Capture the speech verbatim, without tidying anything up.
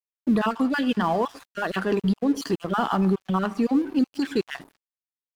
Darüber hinaus war er Religionslehrer am Gymnasium in Kишinև.